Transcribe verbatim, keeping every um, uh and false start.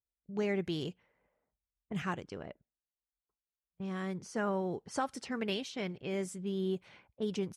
where to be and how to do it. And so self-determination is the agent's